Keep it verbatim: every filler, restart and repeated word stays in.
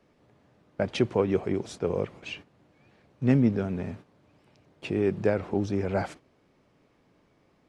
بر چه پایه های استوار باشه. نمیدانه که در حوزه رفع